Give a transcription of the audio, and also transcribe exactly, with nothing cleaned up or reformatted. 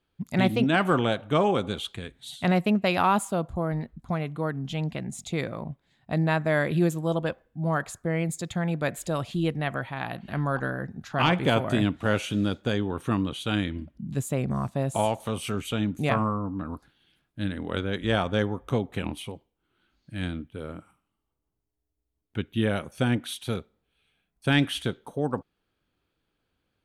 And he I think never let go of this case. And I think they also appointed Gordon Jenkins too. Another, he was a little bit more experienced attorney, but still he had never had a murder trial I before. got the impression that they were from the same... The same office. Office or same yeah. firm. Or anyway, they, yeah, they were co-counsel. And, uh, but yeah, thanks to, thanks to court